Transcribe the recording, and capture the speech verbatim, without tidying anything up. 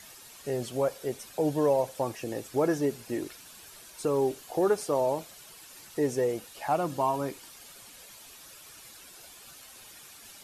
is what its overall function is. What does it do? So cortisol is a catabolic